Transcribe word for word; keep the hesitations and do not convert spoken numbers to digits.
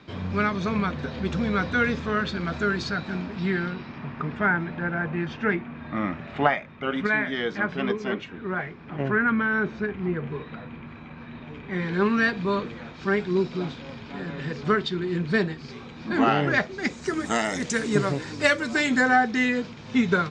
when I was on my th between my thirty-first and my thirty-second year of confinement that I did straight. Mm, flat, thirty-two flat, years in penitentiary. Right. A mm. friend of mine sent me a book. And on that book, Frank Lucas had, had virtually invented me. Right. Right. You know, everything that I did, he done.